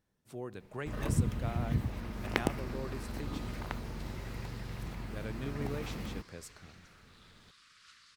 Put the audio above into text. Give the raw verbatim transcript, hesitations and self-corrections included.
for the greatness of God. And now the Lord is teaching that a new relationship has come.